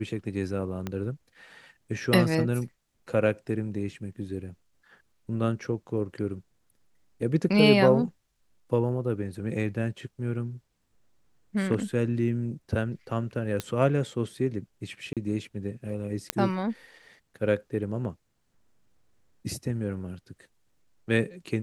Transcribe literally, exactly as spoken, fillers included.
bir şekilde cezalandırdım. Ve şu an Evet. sanırım karakterim değişmek üzere. Bundan çok korkuyorum. Ya bir tık Niye tabii ya? bab babama da benziyorum. Evden çıkmıyorum. Hı, Sosyalliğim tam tam ter ya so- hala sosyalim. Hiçbir şey değişmedi. Hala eski tamam. karakterim ama istemiyorum artık. Ve